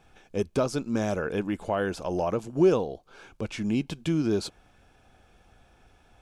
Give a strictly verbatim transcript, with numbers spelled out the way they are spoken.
It doesn't matter. It requires a lot of will, but you need to do this